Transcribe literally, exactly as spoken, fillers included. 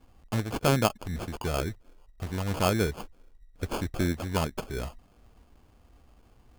I have a stand action to say, as long as I live. It's the food is out there.